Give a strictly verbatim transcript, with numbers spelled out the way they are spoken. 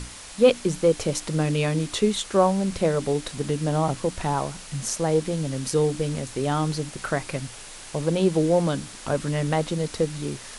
Yet is their testimony only too strong and terrible to the demoniacal power, enslaving and absorbing as the arms of the kraken, of an evil woman over an imaginative youth.